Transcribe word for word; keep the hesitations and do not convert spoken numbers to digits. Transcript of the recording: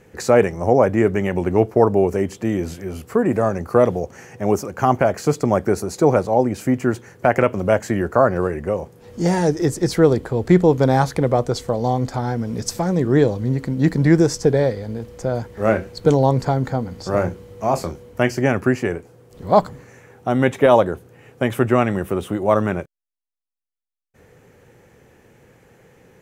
Exciting. The whole idea of being able to go portable with H D is, is pretty darn incredible. And with a compact system like this that still has all these features, pack it up in the back seat of your car and you're ready to go. Yeah, it's, it's really cool. People have been asking about this for a long time, and it's finally real. I mean, you can, you can do this today, and it, uh, right. it's been a long time coming. So. Right. Awesome. Thanks again. Appreciate it. You're welcome. I'm Mitch Gallagher. Thanks for joining me for the Sweetwater Minute.